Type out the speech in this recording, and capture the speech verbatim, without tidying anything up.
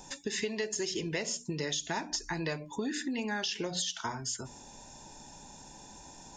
Es befindet sich im Westen der Stadt an der Prüfeninger Schloßstraße.